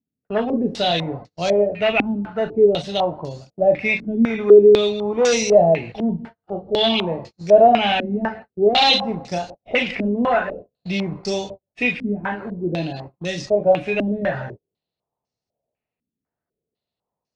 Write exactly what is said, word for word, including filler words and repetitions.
lagu dhisayo way dabcan dadkii waa sida u kooban laakiin qabiil waliba uu leeyahay qof aqoon leh garanaya waajibka xilka nooc dhiibto si fiican u gudanayo leys kolkaan sida leeyahay